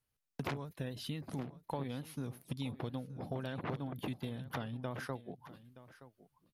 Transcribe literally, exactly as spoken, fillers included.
最初在新宿高圆寺附近活动，后来活动据点转移到涉谷。